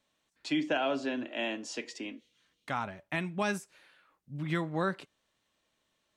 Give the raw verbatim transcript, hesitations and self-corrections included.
two thousand sixteen. Got it. And was your work